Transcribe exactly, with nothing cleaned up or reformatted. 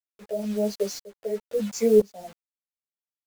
term was restricted to Jews only.